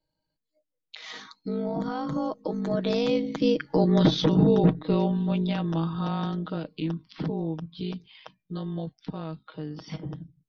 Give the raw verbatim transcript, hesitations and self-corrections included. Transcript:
nywuhaho umulevi umusuhuke w umunyamahanga imfubyi n umupfakazi